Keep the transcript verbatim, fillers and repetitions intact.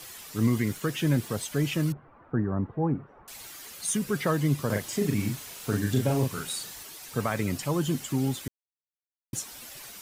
removing friction and frustration for your employees, supercharging productivity for your developers, providing intelligent tools for